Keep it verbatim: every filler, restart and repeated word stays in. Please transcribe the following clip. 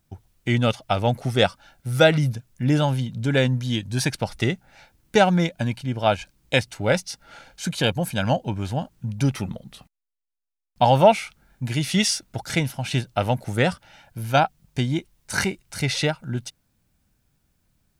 et une autre à Vancouver valident les envies de la N B A de s'exporter, permet un équilibrage Est-Ouest, ce qui répond finalement aux besoins de tout le monde. En revanche, Griffith, pour créer une franchise à Vancouver, va payer très très cher le titre.